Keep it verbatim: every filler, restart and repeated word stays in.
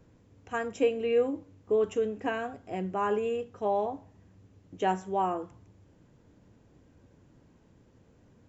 Pan Cheng Lui Goh Choon Kang and Balli Kaur Jaswal